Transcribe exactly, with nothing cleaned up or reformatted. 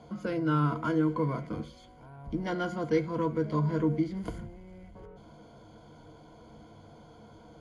na aniołkowatość. Inna nazwa tej choroby to cherubizm.